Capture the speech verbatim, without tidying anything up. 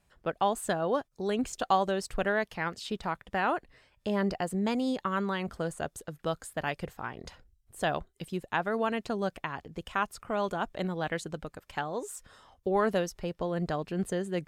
but also links to all those Twitter accounts she talked about and as many online close-ups of books that I could find. So if you've ever wanted to look at the cats curled up in the letters of the Book of Kells, or those papal indulgences that